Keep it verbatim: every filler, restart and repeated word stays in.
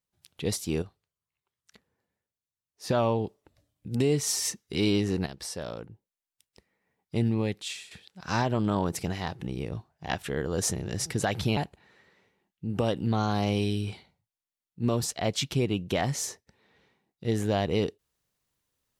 Just you. So, this is an episode in which I don't know what's going to happen to you after listening to this, because I can't. But my most educated guess is that it